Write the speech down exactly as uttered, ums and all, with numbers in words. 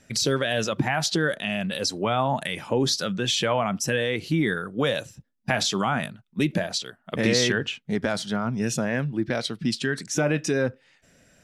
I serve as a pastor and as well a host of this show, and I'm today here with Pastor Ryan, lead pastor of hey, Peace Church. Hey, Pastor John. Yes, I am lead pastor of Peace Church. Excited to